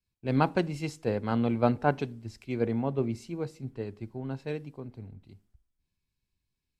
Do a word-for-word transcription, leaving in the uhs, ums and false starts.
Le mappe di sistema hanno il vantaggio di descrivere in modo visivo e sintetico una serie di contenuti.